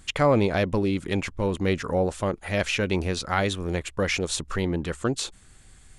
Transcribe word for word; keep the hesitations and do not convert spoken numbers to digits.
Colony, I believe, interposed Major Oliphant, half shutting his eyes with an expression of supreme indifference.